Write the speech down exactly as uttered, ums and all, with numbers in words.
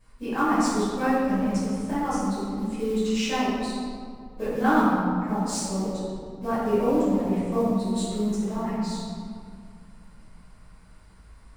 The ice was broken into thousands of confused shapes, but none, Hans thought, like the ordinary forms of splintered ice.